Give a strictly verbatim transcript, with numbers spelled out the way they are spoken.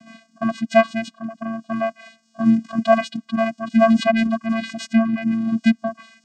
Una fichajes como para poder um, contar estructura de personas sabiendo que no existe un mínimo tipo